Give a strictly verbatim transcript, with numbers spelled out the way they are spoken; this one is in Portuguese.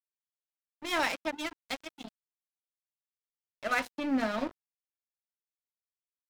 Meu, é que a minha. É que assim. Eu acho que não.